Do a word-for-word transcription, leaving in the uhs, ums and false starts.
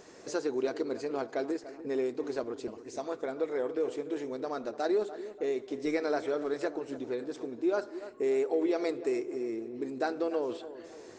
esa seguridad que merecen los alcaldes en el evento que se aproxima. Estamos esperando alrededor de doscientos cincuenta mandatarios eh, que lleguen a la ciudad de Florencia con sus diferentes comitivas, eh, obviamente eh, brindándonos